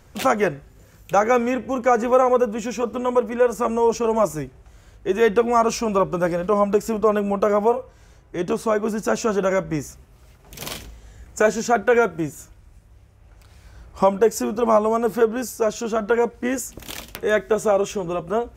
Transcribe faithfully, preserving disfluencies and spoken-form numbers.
থাকেন। ঢাকা মিরপুর কাজীপাড়া আমাদের দুইশো সত্তর নম্বর পিলারের সামনে ও শোরুম আছে। এই যে এটা আরো সুন্দর, আপনি দেখেন এটা হোমটেক্সের তো অনেক মোটা কাপড়। এটা ছয় কেজি চারশো আশি টাকা পিস, চারশো ষাট টাকা পিস। হোমটেক্সের ভিতরে ভালো মানের ফেব্রিক্স, চারশো ষাট টাকা পিস। এই একটা আছে আরো সুন্দর আপনার